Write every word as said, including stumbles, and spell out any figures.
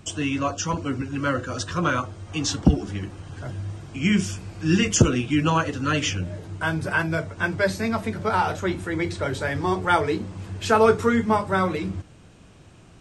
The like Trump movement in America has come out in support of you. Okay. You've literally united a nation. And and the and best thing, I think I put out a tweet three weeks ago saying, Mark Rowley, shall I prove Mark Rowley